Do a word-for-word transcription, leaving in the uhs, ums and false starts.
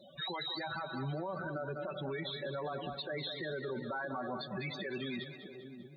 Kort, jij gaat morgen naar de tatoeïst en dan laat je twee sterren erop bij maken, want drie sterren nu is